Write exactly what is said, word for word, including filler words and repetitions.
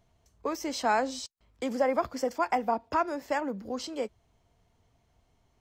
au séchage. Et vous allez voir que cette fois, elle va pas me faire le brushing avec